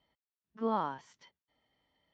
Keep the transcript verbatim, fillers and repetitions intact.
glossed,